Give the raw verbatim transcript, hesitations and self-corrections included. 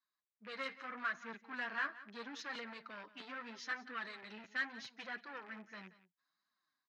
Bere forma zirkularra Jerusalemeko Hilobi Santuaren elizan inspiratu omen zen.